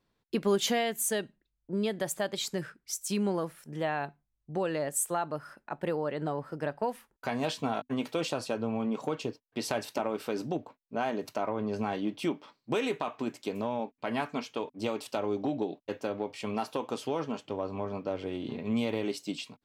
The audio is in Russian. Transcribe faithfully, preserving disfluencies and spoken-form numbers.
И получается, нет достаточных стимулов для более слабых априори новых игроков. Конечно, никто сейчас, я думаю, не хочет писать второй Facebook, да, или второй, не знаю, YouTube. Были попытки, но понятно, что делать второй Google, это, в общем, настолько сложно, что, возможно, даже и нереалистично.